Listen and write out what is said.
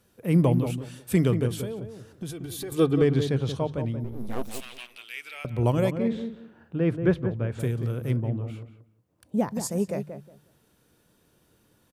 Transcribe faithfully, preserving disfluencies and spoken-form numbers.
eenbanders, vind ik dat best veel. Dus het besef dat de medezeggenschap en in jouw ledenraad belangrijk is, leeft best wel bij veel uh, eenbanders. Ja, zeker.